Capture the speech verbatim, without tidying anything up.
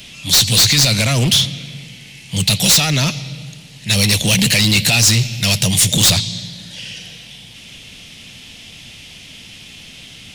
Msiposikiza ground mtakosana na wenye kuandika nyinyi kazi na watamfukuza.